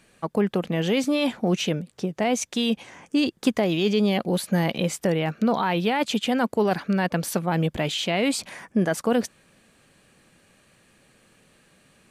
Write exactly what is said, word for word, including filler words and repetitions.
О культурной жизни учим китайский и китаеведение «Устная история». Ну а я, Чечена Кулар, на этом с вами прощаюсь. До скорых встреч.